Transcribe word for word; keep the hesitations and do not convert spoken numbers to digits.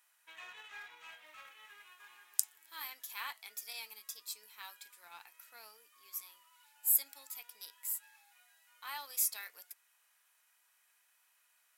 Hi, I'm Kat, and today I'm going to teach you how to draw a crow using simple techniques. I always start with